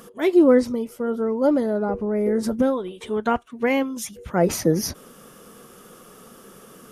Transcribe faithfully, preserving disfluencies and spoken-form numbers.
Regulators may further limit an operator's ability to adopt Ramsey prices.